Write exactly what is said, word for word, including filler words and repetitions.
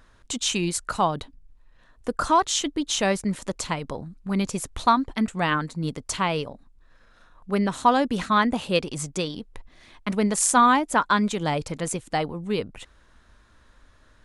to choose cod. The cod should be chosen for the table when it is plump and round near the tail, when the hollow behind the head is deep, and when the sides are undulated as if they were ribbed.